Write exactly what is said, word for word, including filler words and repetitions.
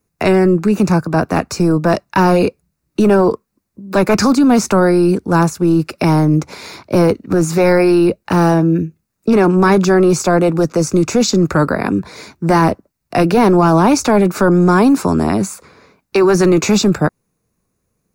and we can talk about that too. But I, you know, like I told you my story last week, and it was very, um, you know, my journey started with this nutrition program that, again, while I started for mindfulness, it was a nutrition program.